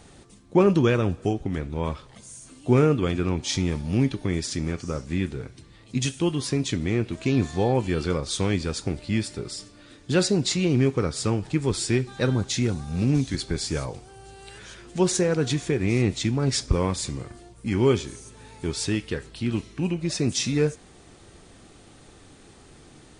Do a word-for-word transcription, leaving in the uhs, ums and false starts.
Quando era um pouco menor, quando ainda não tinha muito conhecimento da vida e de todo o sentimento que envolve as relações e as conquistas, já sentia em meu coração que você era uma tia muito especial. Você era diferente e mais próxima, e hoje eu sei que aquilo tudo que sentia